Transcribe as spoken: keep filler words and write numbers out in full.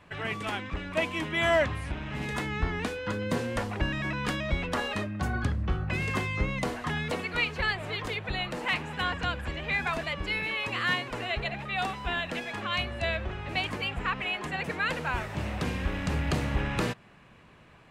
Great time. Thank you, Beards. It's a great chance for people in tech startups to hear about what they're doing and to get a feel for the different kinds of amazing things happening in Silicon Roundabout.